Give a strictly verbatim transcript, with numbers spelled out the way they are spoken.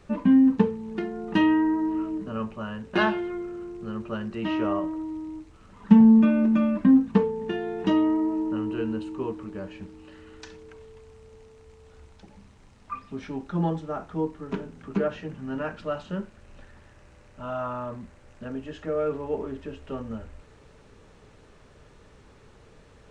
then I'm playing F, and then I'm playing D sharp. Then I'm doing this chord progression. We shall come on to that chord pro progression in the next lesson. Um, let me just go over what we've just done there.